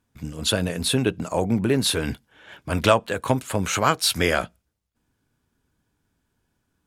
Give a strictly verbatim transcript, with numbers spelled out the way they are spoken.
und seine entzündeten Augen blinzeln. Man glaubt, er kommt vom Schwarzmeer.